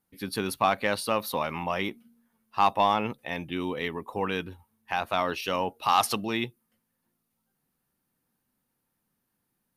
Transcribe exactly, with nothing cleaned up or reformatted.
to this podcast stuff, so I might hop on and do a recorded half-hour show, possibly.